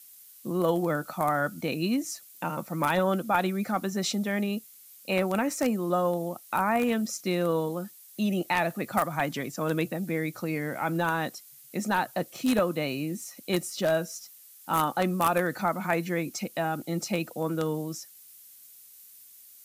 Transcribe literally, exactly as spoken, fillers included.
lower carb days uh, for my own body recomposition journey. And when I say low, I am still eating adequate carbohydrates. I want to make that very clear. I'm not, it's not a keto days. It's just uh, a moderate carbohydrate t- um, intake on those